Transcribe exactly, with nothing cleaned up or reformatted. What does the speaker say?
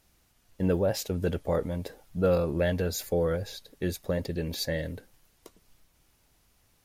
In the west of the department, the Landes forest is planted in sand.